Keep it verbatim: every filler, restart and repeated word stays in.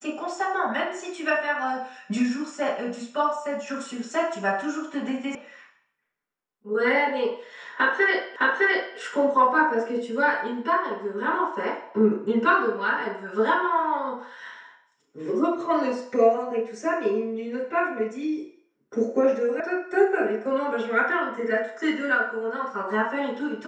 C'est constamment, même si tu vas faire euh, du jour sept- euh, du sport sept jours sur sept, tu vas toujours te détester. Ouais, mais après, après, je comprends pas parce que tu vois, une part, elle veut vraiment faire, une part de moi, elle veut vraiment reprendre le sport et tout ça, mais une, une autre part, je me dis, pourquoi je devrais? Toi, toi, t'avais comment? Bah, je me rappelle, on était là toutes les deux là au Corona en train de rien faire et tout et tout.